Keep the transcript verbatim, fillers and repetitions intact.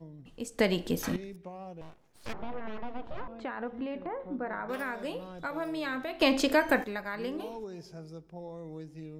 इस तरीके से। चारों प्लेटें बराबर आ गई। अब हम यहाँ पे कैंची का कट लगा लेंगे।